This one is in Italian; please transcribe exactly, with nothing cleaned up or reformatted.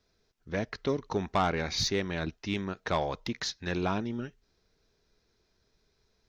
Vector compare assieme al Team Chaotix nell'anime